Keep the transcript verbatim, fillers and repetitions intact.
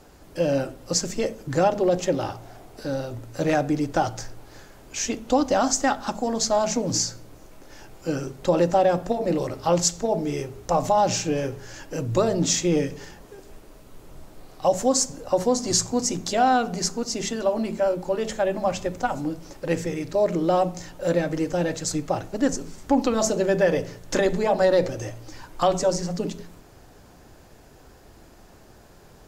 o să fie gardul acela reabilitat. Și toate astea acolo s-a ajuns. Toaletarea pomilor, alți pomi, pavaj, bănci. Au fost, au fost discuții, chiar discuții și de la unii colegi care nu mă așteptam, referitor la reabilitarea acestui parc. Vedeți, punctul nostru de vedere, trebuia mai repede. Alții au zis atunci,